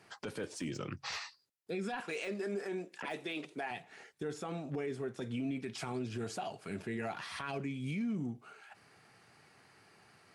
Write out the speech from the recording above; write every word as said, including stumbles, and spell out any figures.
the fifth season. Exactly. And, and and I think that there's some ways where it's like you need to challenge yourself and figure out how do you